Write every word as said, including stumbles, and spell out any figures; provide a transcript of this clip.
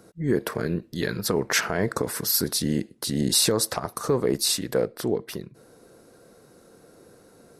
乐团演奏柴可夫斯基及肖斯塔科维奇的作品。